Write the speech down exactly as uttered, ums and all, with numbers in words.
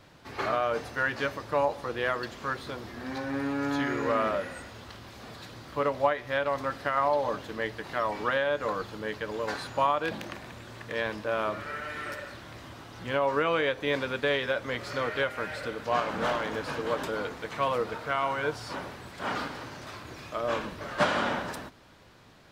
Uh, it's very difficult for the average person to uh, put a white head on their cow, or to make the cow red, or to make it a little spotted. And um, you know, really at the end of the day, that makes no difference to the bottom line as to what the, the color of the cow is. Um,